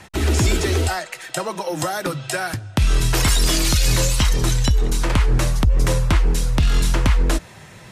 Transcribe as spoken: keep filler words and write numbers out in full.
C J Ack, now I gotta ride or die.